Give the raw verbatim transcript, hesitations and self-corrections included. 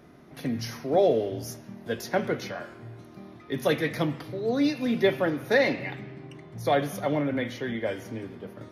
controls the temperature. It's like a completely different thing. So I just, I wanted to make sure you guys knew the difference.